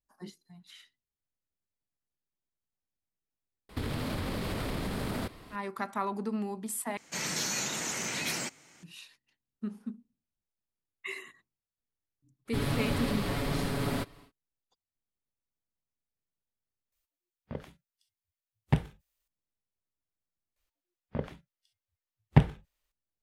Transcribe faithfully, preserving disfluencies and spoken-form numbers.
Bastante. Ai, o catálogo do MUBI segue. Perfeito demais.